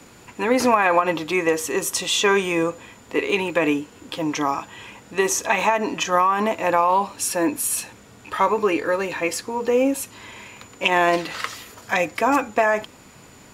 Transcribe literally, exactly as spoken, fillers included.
And the reason why I wanted to do this is to show you that anybody can draw. This I hadn't drawn at all since probably early high school days, and I got back